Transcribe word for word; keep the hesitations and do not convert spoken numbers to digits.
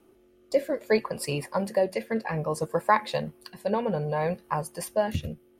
Different frequencies undergo different angles of refraction, a phenomenon known as dispersion.